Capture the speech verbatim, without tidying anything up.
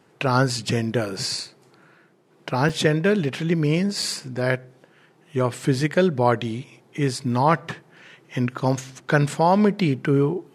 transgenders. Transgender literally means that your physical body is not in conformity to